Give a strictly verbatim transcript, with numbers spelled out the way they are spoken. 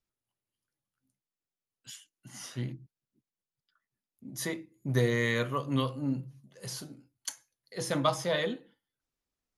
Sí, sí, de Ro- no, mm, es, es en base a él,